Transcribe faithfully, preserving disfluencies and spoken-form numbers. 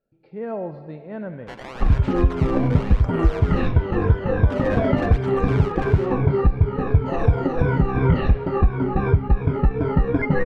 kills the enemy.